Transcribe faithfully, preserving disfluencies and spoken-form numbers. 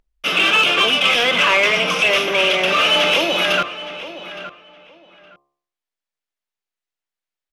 We could hire an exterminator. Ooh.